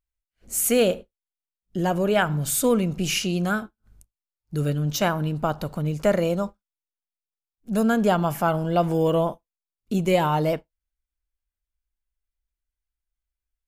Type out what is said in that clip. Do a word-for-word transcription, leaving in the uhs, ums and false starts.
Se lavoriamo solo in piscina, dove non c'è un impatto con il terreno, non andiamo a fare un lavoro ideale.